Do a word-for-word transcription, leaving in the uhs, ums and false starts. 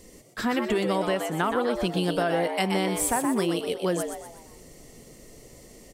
kind of doing all this and not really thinking about it. And then suddenly it was